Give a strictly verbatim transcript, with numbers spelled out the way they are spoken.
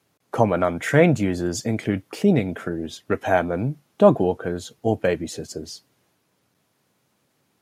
Common untrained users include cleaning crews, repairmen, dog walkers, or babysitters.